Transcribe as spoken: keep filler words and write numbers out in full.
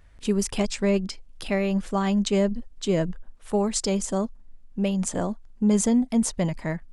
She was ketch-rigged, carrying flying jib, jib, fore staysail, mainsail, mizzen, and spinnaker.